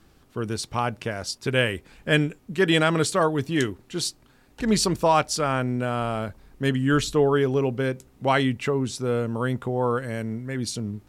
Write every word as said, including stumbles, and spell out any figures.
for this podcast today. And Gideon, I'm going to start with you. Just give me some thoughts on uh, maybe your story a little bit, why you chose the Marine Corps, and maybe some